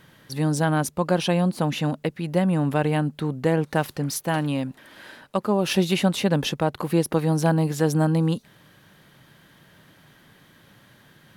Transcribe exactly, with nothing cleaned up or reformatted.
związana z pogarszającą się epidemią wariantu Delta w tym stanie. Około sześćdziesiąt siedem przypadków jest powiązanych ze znanymi